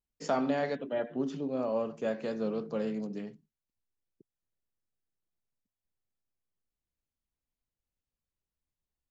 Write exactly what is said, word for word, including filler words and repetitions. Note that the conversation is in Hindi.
सामने आएगा तो मैं पूछ लूंगा और क्या क्या जरूरत पड़ेगी मुझे।